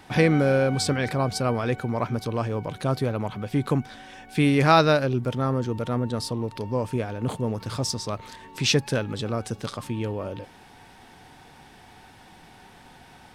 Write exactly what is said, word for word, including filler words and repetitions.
رحيم. مستمعي الكرام، السلام عليكم ورحمة الله وبركاته. أهلا مرحبا فيكم في هذا البرنامج، وبرنامجنا نسلط الضوء فيه على نخبة متخصصة في شتى المجالات الثقافية